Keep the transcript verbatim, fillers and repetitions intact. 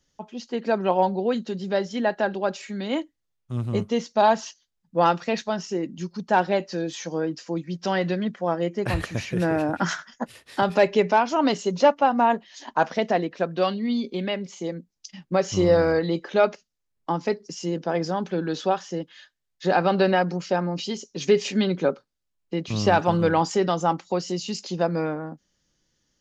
En plus tes clopes. Genre, en gros, il te dit, vas-y, là, tu as le droit de fumer et Mhm. t'espaces. Bon, après, je pense que c'est du coup, tu arrêtes sur. euh, il te faut huit ans et demi pour arrêter quand tu fumes euh, un paquet par jour, mais c'est déjà pas mal. Après, tu as les clopes d'ennui et même, c'est. Moi, c'est Mhm. euh, les clopes. En fait, c'est par exemple, le soir, c'est. je- Avant de donner à bouffer à mon fils, je vais fumer une clope. Et tu sais, Mhm. avant de me Mhm. lancer dans un processus qui va me